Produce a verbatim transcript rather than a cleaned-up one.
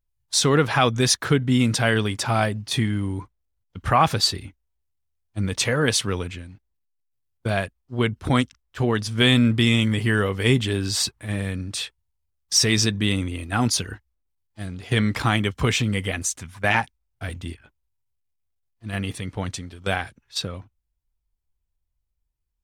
sort of how this could be entirely tied to the prophecy and the terrorist religion that would point towards Vin being the hero of ages and Sazed being the announcer, and him kind of pushing against that idea and anything pointing to that. So